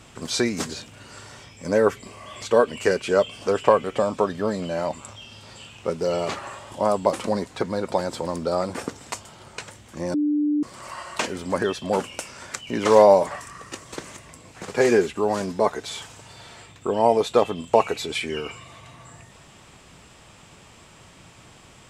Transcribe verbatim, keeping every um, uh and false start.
from seeds, and they're starting to catch up. They're starting to turn pretty green now, but uh, I'll have about twenty tomato plants when I'm done. And here's, here's some more. These are all potatoes growing in buckets. Growing all this stuff in buckets this year.